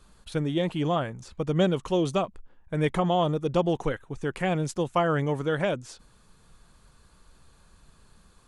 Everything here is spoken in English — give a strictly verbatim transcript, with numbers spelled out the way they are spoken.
in the Yankee lines, but the men have closed up, and they come on at the double quick with their cannon still firing over their heads.